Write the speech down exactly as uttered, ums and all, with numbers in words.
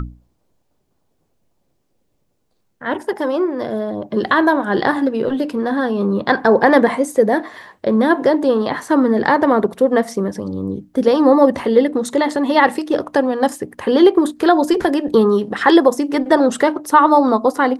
عارفة كمان آه، القعدة مع الأهل بيقولك إنها يعني أنا أو أنا بحس ده إنها بجد يعني أحسن من القعدة مع دكتور نفسي مثلا. يعني تلاقي ماما بتحللك مشكلة عشان هي عارفاكي أكتر من نفسك، تحللك مشكلة بسيطة جدا يعني بحل بسيط جدا، ومشكلة كانت صعبة ومنغصة عليكي